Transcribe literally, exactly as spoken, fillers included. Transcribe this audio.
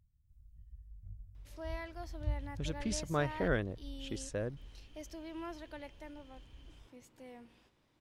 There's a piece of my hair in it, she said.